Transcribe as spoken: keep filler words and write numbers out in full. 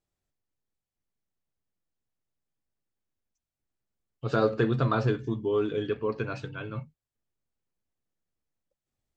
O sea, ¿te gusta más el fútbol, el deporte nacional, no?